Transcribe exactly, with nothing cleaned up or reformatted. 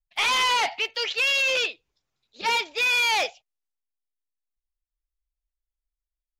Э, петухи! Я здесь!